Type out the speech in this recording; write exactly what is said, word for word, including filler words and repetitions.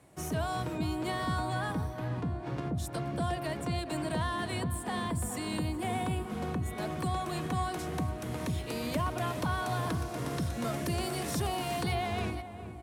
Все меняла, чтоб только тебе нравится сильней. Знакомый почерк, и я пропала, но ты не жалей.